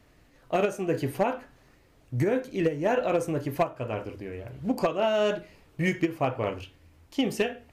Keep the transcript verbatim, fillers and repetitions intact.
arasındaki fark gök ile yer arasındaki fark kadardır diyor yani. Bu kadar büyük bir fark vardır. Kimse